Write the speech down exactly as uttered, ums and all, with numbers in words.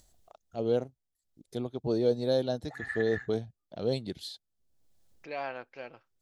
a ver qué es lo que podía venir adelante, que fue después Avengers. Claro, claro.